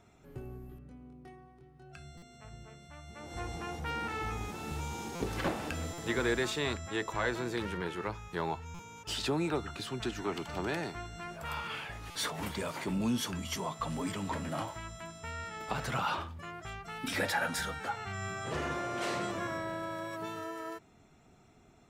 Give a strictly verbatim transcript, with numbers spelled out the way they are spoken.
네가 내 대신 얘 과외 선생님 좀 해줘라, 영어. 기정이가 그렇게 손재주가 좋다며? 야, 서울대학교 문서 위조학과 뭐 이런 거구나. 아들아, 네가 자랑스럽다.